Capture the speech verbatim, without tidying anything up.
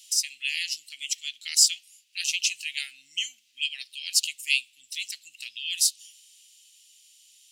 Assembleia, juntamente com a educação, para a gente entregar mil laboratórios que vêm com trinta computadores,